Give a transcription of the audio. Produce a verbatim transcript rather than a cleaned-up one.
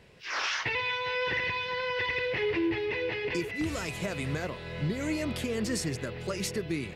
If you like heavy metal, Merriam, Kansas is the place to be.